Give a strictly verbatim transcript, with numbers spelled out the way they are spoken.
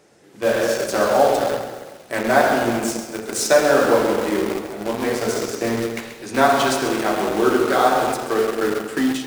this. It's our altar. And that means that the center of what we do and what makes us distinct is not just that we have the Word of God that's pre- pre- preached